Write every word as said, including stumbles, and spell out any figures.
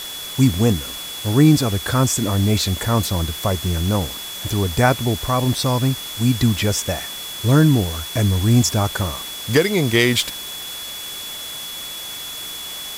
We win them. Marines are the constant our nation counts on to fight the unknown. And through adaptable problem solving, we do just that. Learn more at marines dot com. Getting engaged